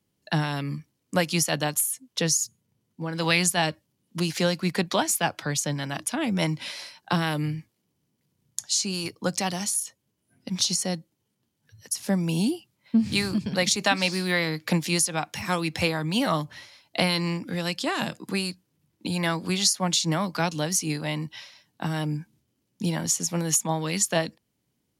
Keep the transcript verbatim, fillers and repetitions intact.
um, like you said, that's just one of the ways that we feel like we could bless that person in that time. And um, she looked at us and she said, "It's for me." You like, she thought maybe we were confused about how we pay our meal. And we were like, yeah, we, you know, we just want you to know God loves you. And, um, you know, this is one of the small ways that